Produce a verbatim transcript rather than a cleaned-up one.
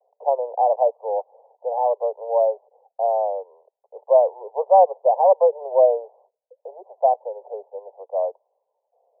coming out of high school than Halliburton was. Um, but regardless of that, Halliburton was he's a fascinating case in this regard.